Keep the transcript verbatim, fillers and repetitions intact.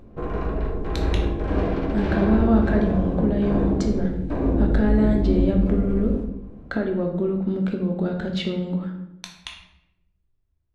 Akabaawo akali mu nkula y'omutima aka langi eya bbululu kali waggulu ku mukebe ogwa kacungwa.